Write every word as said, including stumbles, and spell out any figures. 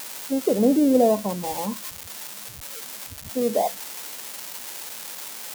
รู้สึกไม่ดีเลยค่ะหมอคือแบบ